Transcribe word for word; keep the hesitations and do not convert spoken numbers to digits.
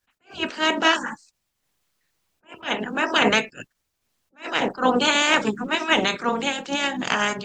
ไม่มีเพื่อนบ้านไม่เหมือนไม่เหมือนในไม่เหมือนกรุงเทพไม่เหมือนในกรุงเทพที่ยังอ่า